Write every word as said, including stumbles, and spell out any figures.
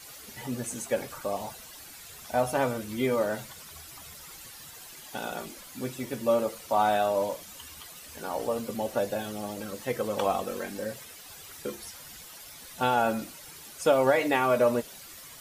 And this is gonna crawl. I also have a viewer, um, which you could load a file, and I'll load the multi-demo, and it'll take a little while to render. Oops. Um, so right now it only